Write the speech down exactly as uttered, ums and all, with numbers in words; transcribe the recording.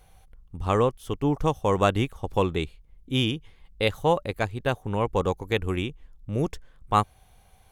ভাৰত চতুৰ্থ সৰ্বাধিক সফল দেশ; ই এশ একাশীটা সোণৰ পদককে ধৰি মুঠ পাঁচশ